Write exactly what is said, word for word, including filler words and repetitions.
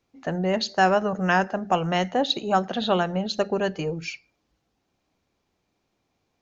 també estava adornat amb palmetes i altres elements decoratius.